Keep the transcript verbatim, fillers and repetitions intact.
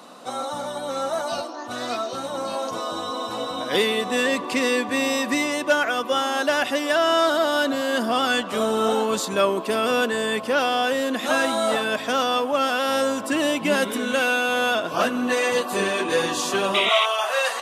عيدك بذي بعض الأحيان هجوس، لو كان كائن حي حاولت قتله. غنيت للشهرة